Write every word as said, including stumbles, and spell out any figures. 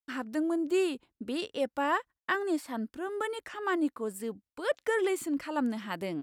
हाबदोंमोन दि बे एपआ आंनि सानफ्रोमबोनि खामानिखौ जोबोद गोरलैसिन खालामनो हादों।